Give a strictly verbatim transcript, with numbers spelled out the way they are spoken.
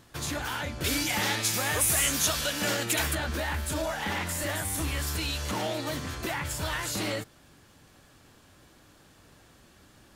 Your I P address, Revenge of the Nerd, got that backdoor access to your C colon backslash